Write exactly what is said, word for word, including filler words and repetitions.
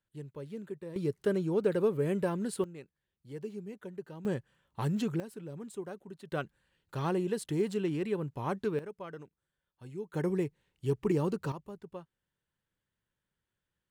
என் பையன்கிட்ட எத்தனையோ தடவ வேண்டாம்னு சொன்னேன், எதையுமே கண்டுக்காம அஞ்சு கிளாஸ் லெமன் சோடா குடிச்சுட்டான். காலையில ஸ்டேஜ்ல ஏறி அவன் பாட்டு வேற பாடணும். ஐயோ கடவுளே! எப்படியாவது காப்பாத்துப்பா!